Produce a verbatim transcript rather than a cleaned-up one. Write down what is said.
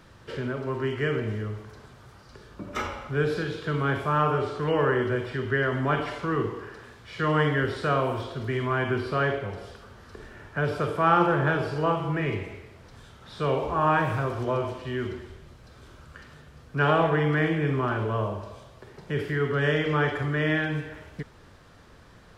and it will be given you. This is to my Father's glory that you bear much fruit, showing yourselves to be my disciples. As the Father has loved me, so I have loved you. Now remain in my love. If you obey my command,